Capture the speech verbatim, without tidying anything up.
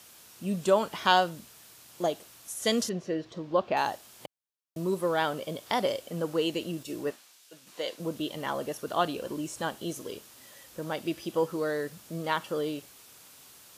you don't have, like, sentences to look at and move around and edit in the way that you do with, that would be analogous with audio, at least not easily. There might be people who are naturally